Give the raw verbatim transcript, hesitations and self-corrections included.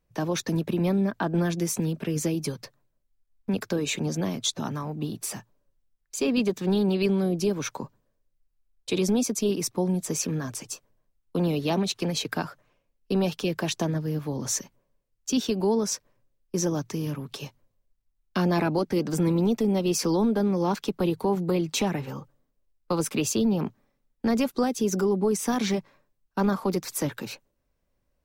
того, что непременно однажды с ней произойдет. Никто еще не знает, что она убийца. Все видят в ней невинную девушку. Через месяц ей исполнится семнадцать. У нее ямочки на щеках и мягкие каштановые волосы, тихий голос и золотые руки. Она работает в знаменитой на весь Лондон лавке париков Бель Чаровилл. По воскресеньям, надев платье из голубой саржи, она ходит в церковь.